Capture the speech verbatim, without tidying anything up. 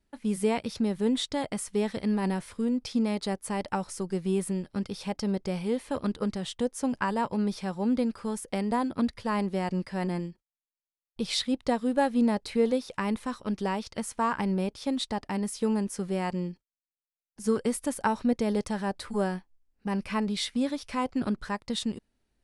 Wie sehr ich mir wünschte, es wäre in meiner frühen Teenagerzeit auch so gewesen und ich hätte mit der Hilfe und Unterstützung aller um mich herum den Kurs ändern und klein werden können. Ich schrieb darüber, wie natürlich, einfach und leicht es war, ein Mädchen statt eines Jungen zu werden. So ist es auch mit der Literatur. Man kann die Schwierigkeiten und praktischen